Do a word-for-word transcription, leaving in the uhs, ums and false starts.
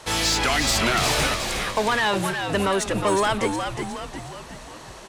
Starts now. One of the most beloved